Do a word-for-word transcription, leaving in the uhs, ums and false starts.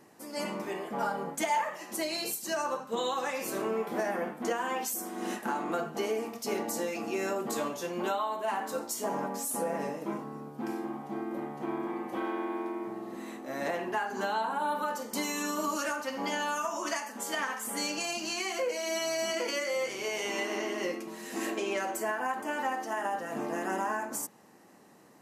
Nipping under, taste of a poison paradise. I'm addicted to you, don't you know that you're toxic? And I love what you do, don't you know that you're toxic? Yeah, da da da da da da da da.